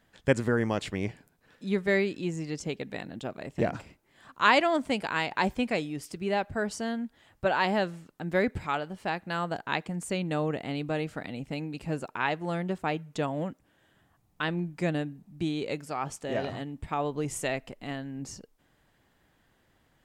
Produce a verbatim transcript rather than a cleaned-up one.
That's very much me. You're very easy to take advantage of, I think. Yeah. I don't think I, I think I used to be that person, but I have, I'm very proud of the fact now that I can say no to anybody for anything, because I've learned if I don't, I'm going to be exhausted yeah. and probably sick. And